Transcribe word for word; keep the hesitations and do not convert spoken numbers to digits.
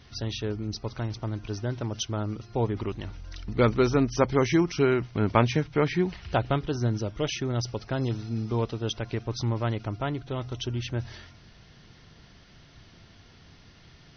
W sensie spotkanie z panem prezydentem otrzymałem w połowie grudnia. Pan prezydent zaprosił, czy pan się wprosił? Tak, pan prezydent zaprosił na spotkanie. Było to też takie podsumowanie kampanii, którą toczyliśmy.